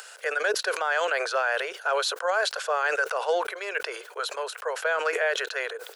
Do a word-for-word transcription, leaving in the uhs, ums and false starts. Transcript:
In the midst of my own anxiety, I was surprised to find that the whole community was most profoundly agitated.